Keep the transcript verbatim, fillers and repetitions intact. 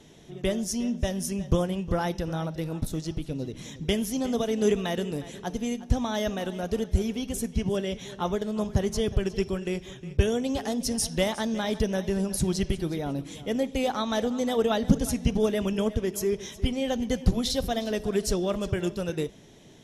Benzene, benzene, burning bright എന്നാണ് അദ്ദേഹം സൂചിപ്പിക്കുന്നത്. ബെൻസിൻ എന്ന് പറയുന്ന ഒരു മരുന്ന്, അതിവിദഗ്ധമായ മരുന്ന്, അതൊരു ദൈവിക സിദ്ധി പോലെ അവിടെ നിന്നും പരിചയപ്പെടുത്തിക്കൊണ്ട് burning engines day and night എന്ന് അദ്ദേഹം സൂചിപ്പിക്കുകയാണ്. എന്നിട്ട് ആ മരുന്നിനെ ഒരു അത്ഭുത സിദ്ധി പോലെ മുന്നോട്ട് വെച്ച് പിന്നീട് അതിന്റെ ദൂഷ്യഫലങ്ങളെ കുറിച്ച് ഓർമ്മപ്പെടുത്തുന്നത്